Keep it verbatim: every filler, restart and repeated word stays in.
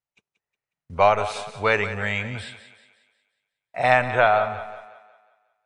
bought us wedding rings, and uh,